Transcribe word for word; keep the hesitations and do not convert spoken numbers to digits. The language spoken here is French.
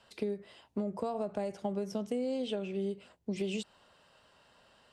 que mon corps va pas être en bonne santé, genre je vais ou je vais juste